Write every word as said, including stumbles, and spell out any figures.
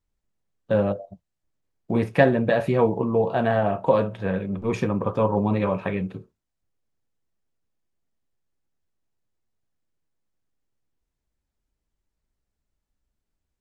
آه، ويتكلم بقى فيها ويقول له انا قائد جيوش الامبراطوريه الرومانيه والحاجات دي.